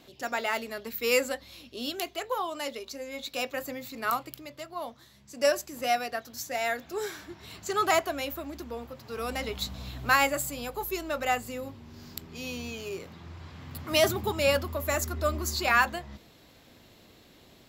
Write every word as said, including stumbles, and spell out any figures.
e trabalhar ali na defesa e meter gol, né, gente? Se a gente quer ir pra semifinal, tem que meter gol. Se Deus quiser, vai dar tudo certo. Se não der também, foi muito bom enquanto durou, né, gente? Mas, assim, eu confio no meu Brasil e mesmo com medo, confesso que eu tô angustiada.